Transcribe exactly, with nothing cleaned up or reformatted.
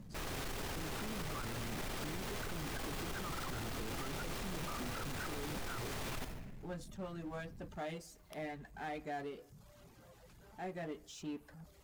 Was totally worth the price, and I got it I got it cheap.